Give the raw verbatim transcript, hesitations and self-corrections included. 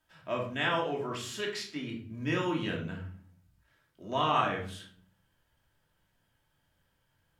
of now over sixty million lives